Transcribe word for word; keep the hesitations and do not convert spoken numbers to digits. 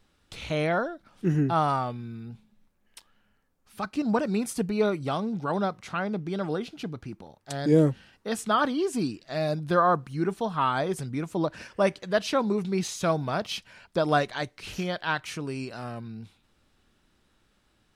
care. Mm-hmm. Um, fucking what it means to be a young grown up trying to be in a relationship with people. And yeah. it's not easy. And there are beautiful highs and beautiful, lo- like that show moved me so much that like, I can't actually, um,